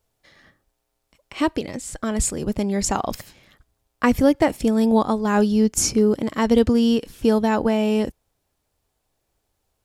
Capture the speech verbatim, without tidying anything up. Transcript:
happiness, honestly, within yourself. I feel like that feeling will allow you to inevitably feel that way